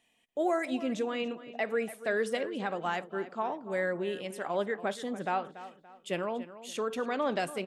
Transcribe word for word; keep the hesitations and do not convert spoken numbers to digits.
Or you can join every Thursday. We have a live group call where we answer all of your questions about general short-term rental investing.